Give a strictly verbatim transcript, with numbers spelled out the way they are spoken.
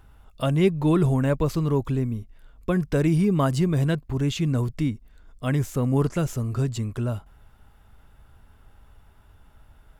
अनेक गोल होण्यापासून रोखले मी, पण तरीही माझी मेहनत पुरेशी नव्हती आणि समोरचा संघ जिंकला.